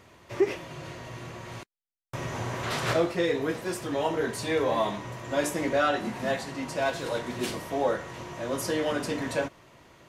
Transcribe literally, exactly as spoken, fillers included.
Okay, with this thermometer too, um, nice thing about it, you can actually detach it like we did before. And let's say you want to take your temperature.